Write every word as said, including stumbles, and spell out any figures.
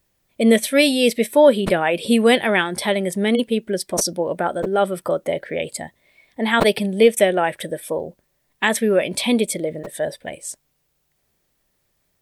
In the three years before he died, he went around telling as many people as possible about the love of God, their Creator, and how they can live their life to the full, as we were intended to live in the first place.